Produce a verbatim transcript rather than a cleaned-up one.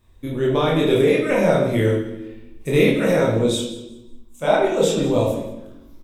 We're reminded of Abraham here, and Abraham was fabulously wealthy.